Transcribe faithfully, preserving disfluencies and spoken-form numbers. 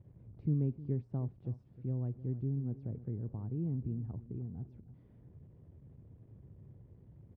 to make yourself just feel like you're doing what's right for your body and being healthy, and that's